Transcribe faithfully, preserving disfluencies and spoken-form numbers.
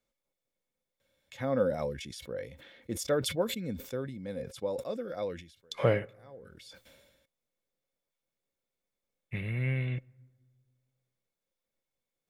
counter allergy spray. It starts working in thirty minutes, while other allergy sprays take hours. Mm.